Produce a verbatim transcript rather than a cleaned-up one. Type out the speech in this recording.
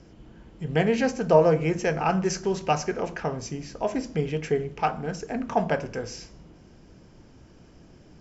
IT manages the dollar against an undisclosed basket of currencies of its major trading partners and competitors